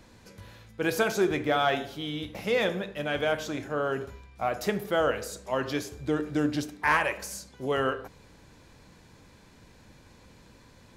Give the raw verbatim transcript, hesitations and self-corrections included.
But essentially the guy, he, him, and I've actually heard uh, Tim Ferriss are just, they're, they're just addicts where